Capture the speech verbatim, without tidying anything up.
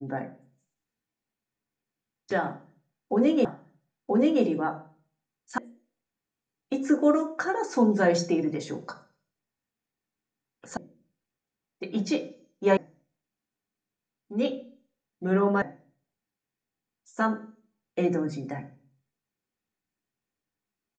問題。じゃあ、おにぎり、おにぎりはいつ頃から存在しているでしょうか。いち、やに、室町、さん、江戸時代。